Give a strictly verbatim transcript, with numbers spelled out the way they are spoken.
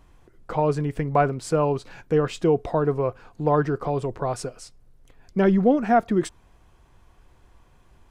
cause anything by themselves. They are still part of a larger causal process. Now, you won't have to